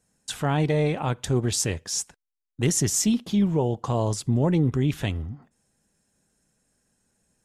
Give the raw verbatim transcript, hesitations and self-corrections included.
It's Friday, October sixth. This is C Q Roll Call's morning briefing.